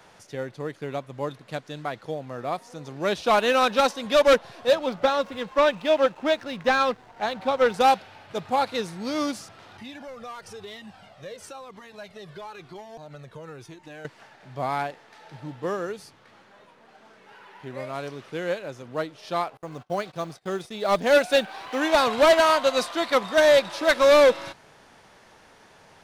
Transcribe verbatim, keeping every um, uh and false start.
Territory cleared up the boards, but kept in by Cole Murdoff. Sends a wrist shot in on Justin Gilbert. It was bouncing in front. Gilbert quickly down and covers up. The puck is loose. Peterborough knocks it in. They celebrate like they've got a goal. In the corner is hit there by Hubers. Peterborough not able to clear it as a right shot from the point comes courtesy of Harrison. The rebound right onto the stick of Greg Trickolo.